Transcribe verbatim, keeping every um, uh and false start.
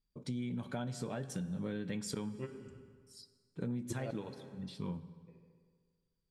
die noch gar nicht so alt sind, weil du denkst so, irgendwie zeitlos, ja. Nicht so.